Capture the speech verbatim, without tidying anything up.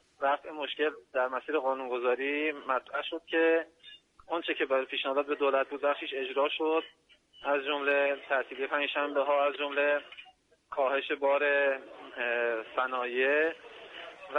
رفع مشکل در مسیر قانونگذاری مطرح شد که اون چه که برای پیشنهاد به دولت بود بخشش اجرا شد، از جمله تعطیلی پنجشنبه ها، از جمله کاهش بار صنایع